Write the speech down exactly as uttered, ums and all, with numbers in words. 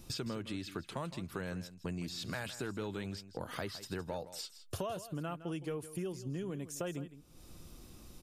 emojis for taunting friends when you smash their buildings or heist their vaults. Plus, Monopoly Go feels new and exciting.